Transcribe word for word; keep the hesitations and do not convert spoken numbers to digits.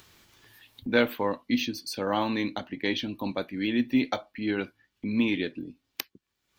Therefore, issues surrounding application compatibility appeared immediately.